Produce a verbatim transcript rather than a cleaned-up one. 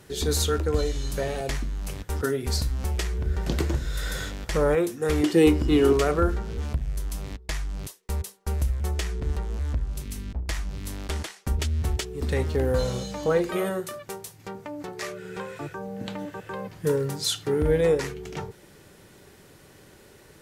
It's just circulating bad grease. Alright, now you take your lever. You take your uh, plate here and screw it in.